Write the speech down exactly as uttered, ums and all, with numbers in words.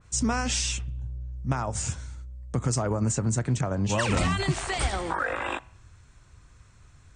Smash Mouth, because I won the seven second challenge. Well done.